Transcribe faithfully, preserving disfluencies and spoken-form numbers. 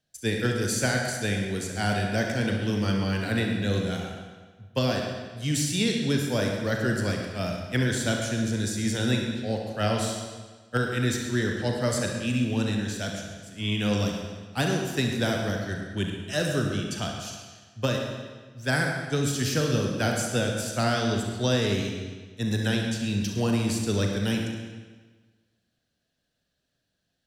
thing, or the sax thing was added. That kind of blew my mind. I didn't know that. But you see it with like records like uh, interceptions in a season. I think Paul Krause, or in his career, Paul Krause had eighty-one interceptions. And, you know, like, I don't think that record would ever be touched. But that goes to show, though, that's that style of play in the nineteen twenties to like the nineteen